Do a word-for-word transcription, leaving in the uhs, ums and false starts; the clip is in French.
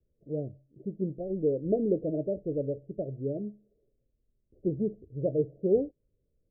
Ouais. Si tu me parles de... Même le commentaire que j'avais reçu par D M, c'est juste, j'avais chaud,